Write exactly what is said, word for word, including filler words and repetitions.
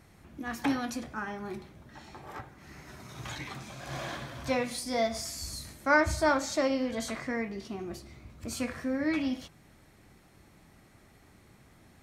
Last we went to the island. There's this, first I'll show you the security cameras. The security